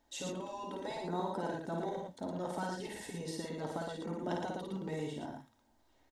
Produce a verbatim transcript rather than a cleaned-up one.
Time do, do Mengão, cara. Tamo, tamo na fase difícil aí, na fase de grupo, mas tá tudo bem já.